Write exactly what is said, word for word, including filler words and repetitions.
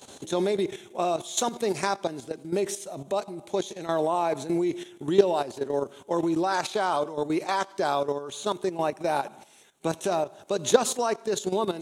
Until maybe uh, something happens that makes a button push in our lives and we realize it, or or we lash out, or we act out, or something like that. But uh, but just like this woman,